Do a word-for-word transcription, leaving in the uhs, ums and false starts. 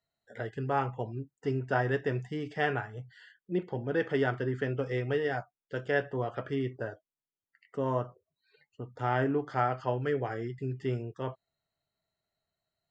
อะไรขึ้นบ้าง ผมจริงใจและเต็มที่แค่ไหน นี่ผมไม่ได้พยายามจะ defend ตัวเอง ไม่ได้อยากจะแก้ตัวครับพี่ แต่ก็สุดท้ายลูกค้าเขาไม่ไหวจริง ๆ ก็